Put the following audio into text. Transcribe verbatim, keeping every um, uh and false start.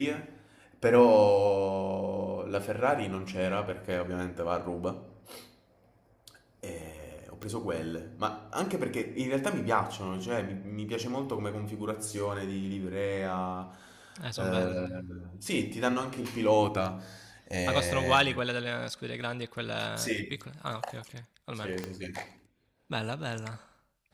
però la Ferrari non c'era perché ovviamente va a ruba e ho preso quelle, ma anche perché in realtà mi piacciono, cioè mi, mi piace molto come configurazione di livrea, Eh, sono belle. eh, sì, ti danno anche il pilota, Ma costano uguali eh, quelle delle scuderie grandi e quelle più sì, piccole? Ah, ok, ok. Almeno. sì, sì, sì. Bella, bella.